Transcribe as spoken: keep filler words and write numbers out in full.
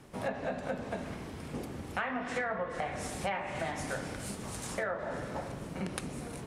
I'm a terrible tax tax master. Terrible.